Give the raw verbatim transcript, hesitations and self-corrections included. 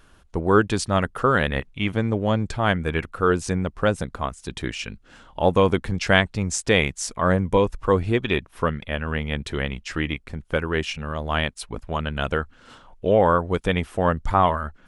The word does not occur in it even the one time that it occurs in the present Constitution, although the contracting states are in both prohibited from entering into any treaty, confederation, or alliance with one another, or with any foreign power,